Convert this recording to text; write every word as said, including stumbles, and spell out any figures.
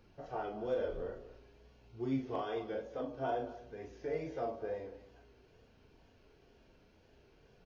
time, whatever, we find that sometimes they say something